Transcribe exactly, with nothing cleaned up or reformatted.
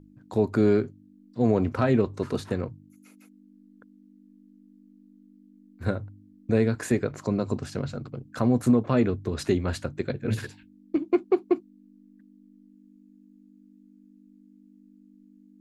航空、主にパイロットとしての大学生活こんなことしてましたとか、貨物のパイロットをしていましたって書いてある。